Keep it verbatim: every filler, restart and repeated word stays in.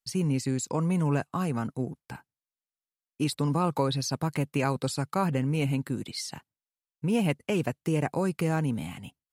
sinisyys on minulle aivan uutta. Istun valkoisessa pakettiautossa kahden miehen kyydissä. Miehet eivät tiedä oikeaa nimeäni.